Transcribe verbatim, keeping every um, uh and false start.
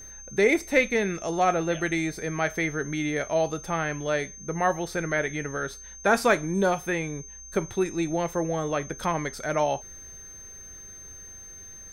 They've taken a lot of liberties yeah. in my favorite media all the time, like the Marvel Cinematic Universe. That's like nothing completely one for one like the comics at all.